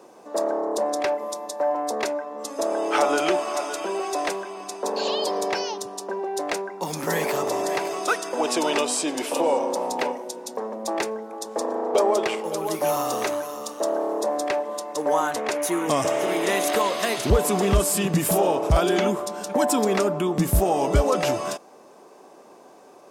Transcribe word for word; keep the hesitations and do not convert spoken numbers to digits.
Hallelujah. Unbreakable. What we not see before? But what? Holy God. One, two, uh. three, let's go. Hey. What did we not see before? Hallelujah. What did we not do before? But what you?